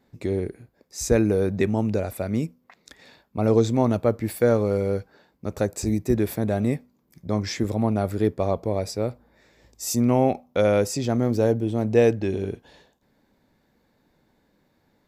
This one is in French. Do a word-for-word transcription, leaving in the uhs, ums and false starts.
que celle des membres de la famille. Malheureusement, on n'a pas pu faire euh, notre activité de fin d'année. Donc, je suis vraiment navré par rapport à ça. Sinon, euh, si jamais vous avez besoin d'aide... Euh,